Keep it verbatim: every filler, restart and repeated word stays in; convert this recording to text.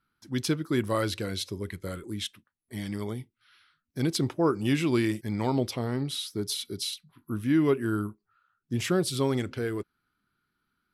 We typically advise guys to look at that at least annually. And it's important. Usually in normal times, that's it's review what your, the insurance is only going to pay what